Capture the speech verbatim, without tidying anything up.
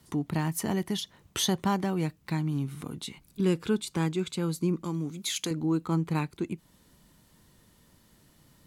współpracy, ale też przepadał jak kamień w wodzie. Ilekroć Tadzio chciał z nim omówić szczegóły kontraktu i